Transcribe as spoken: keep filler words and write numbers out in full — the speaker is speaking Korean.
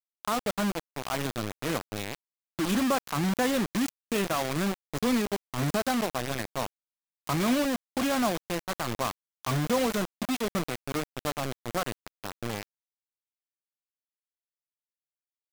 파악을 하는 것으로 알려졌는데요. 네. 그 이른바 장자연 뉴스에 나오는 조선일보 당사장과 관련해서 강영훈 코리아나 호텔 사장과 강정호 전 티비조선 대표를 조사단이 조사를 했습니다. 네.